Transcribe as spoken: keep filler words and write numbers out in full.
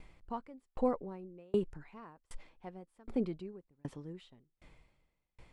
Pawkin's port wine may, perhaps, have had something to do with the resolution.